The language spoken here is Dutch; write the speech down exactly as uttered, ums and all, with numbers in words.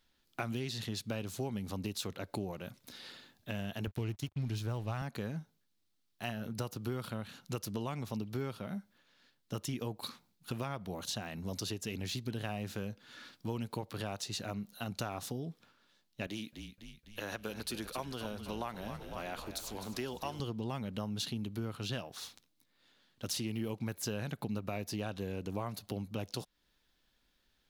aanwezig is bij de vorming van dit soort akkoorden. Uh, en de politiek moet dus wel waken uh, dat de burger, dat de belangen van de burger, dat die ook gewaarborgd zijn. Want er zitten energiebedrijven, woningcorporaties aan, aan tafel. Ja, die, die, die, die uh, hebben natuurlijk andere belangen. Nou ja, goed, voor een deel andere belangen dan misschien de burger zelf. Dat zie je nu ook met, uh, er komt naar buiten, ja, de, de warmtepomp blijkt toch